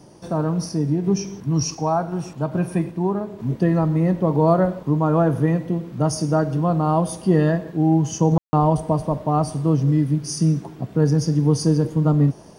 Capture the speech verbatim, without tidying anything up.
estarão inseridos nos quadros da Prefeitura, no treinamento agora para o maior evento da cidade de Manaus, que é o Show Manaus Passo a Passo dois mil e vinte e cinco. A presença de vocês é fundamental.